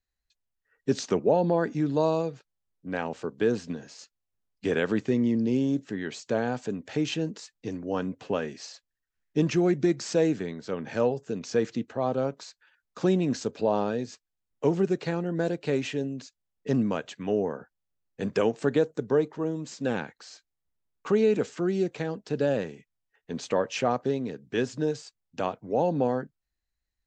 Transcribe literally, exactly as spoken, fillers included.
It's the Walmart you love, now for business. Get everything you need for your staff and patients in one place. Enjoy big savings on health and safety products, cleaning supplies, over-the-counter medications, and much more. And don't forget the break room snacks. Create a free account today and start shopping at business dot walmart